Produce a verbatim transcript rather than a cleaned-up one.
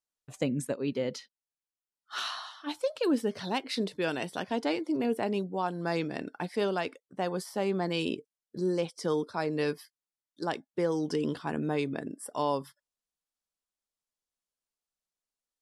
of things that we did? I think it was the collection, to be honest. Like, I don't think there was any one moment. I feel like there were so many little kind of like building kind of moments of